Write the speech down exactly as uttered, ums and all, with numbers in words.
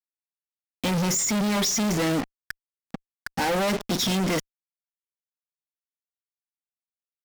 In his senior season, Allred became the